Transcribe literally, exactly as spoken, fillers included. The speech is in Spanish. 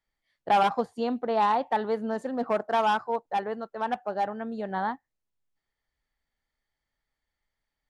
Trabajo siempre hay, tal vez no es el mejor trabajo, tal vez no te van a pagar una millonada,